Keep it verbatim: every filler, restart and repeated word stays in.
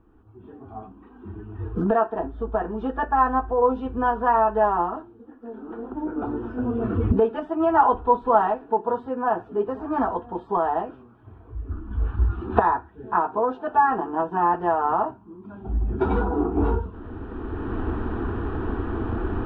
S bratrem, super. Můžete pána položit na záda? Dejte se mě na odposlech, poprosím vás, dejte se mě na odposlech. Tak, a položte pána na záda.